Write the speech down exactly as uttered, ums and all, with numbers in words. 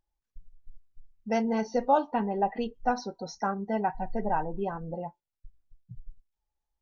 Venne sepolta nella cripta sottostante la cattedrale di Andria.